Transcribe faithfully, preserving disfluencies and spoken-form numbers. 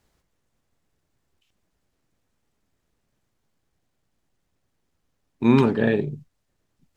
Mm, ok.